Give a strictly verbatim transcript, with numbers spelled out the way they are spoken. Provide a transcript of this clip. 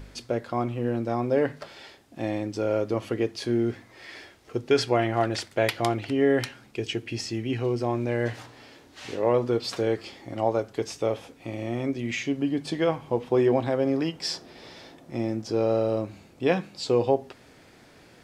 It's back on here and down there. And uh, don't forget to put this wiring harness back on here. Get your P C V hose on there, your oil dipstick, and all that good stuff, and you should be good to go. Hopefully you won't have any leaks. And uh, yeah, so hope